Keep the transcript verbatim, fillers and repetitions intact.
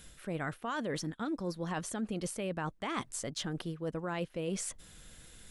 "Afraid our fathers and uncles will have something to say about that," said Chunky with a wry face.